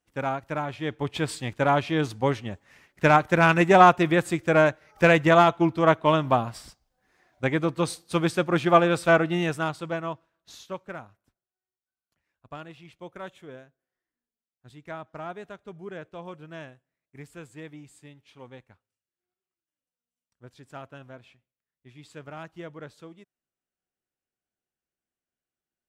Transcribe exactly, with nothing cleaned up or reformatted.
která, která žije počestně, která žije zbožně, která, která nedělá ty věci, které, které dělá kultura kolem vás, tak je to to, co byste prožívali ve své rodině, znásobeno stokrát. A Pán Ježíš pokračuje a říká, právě tak to bude toho dne, kdy se zjeví Syn člověka. Ve třicátém verši. Ježíš se vrátí a bude soudit